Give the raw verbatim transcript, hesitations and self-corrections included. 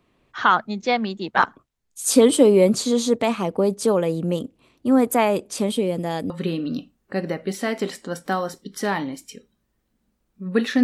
好，你揭谜底吧。潜水员其实是被海龟救了一命，因为在潜水员的 времени, когда писательство стало специальностью. В большинстве